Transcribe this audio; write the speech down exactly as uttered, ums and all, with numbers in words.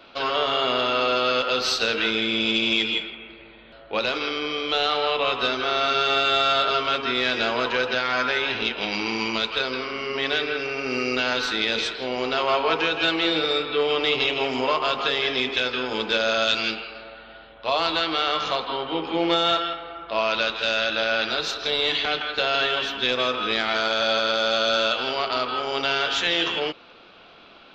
السبيل ولما ورد ماء مدين وجد عليه أمة من الناس يسقون ووجد من دونهم امرأتين تذودان قال ما خطبكما قالتا لا نسقي حتى يصدر الرعاء وأبونا شيخ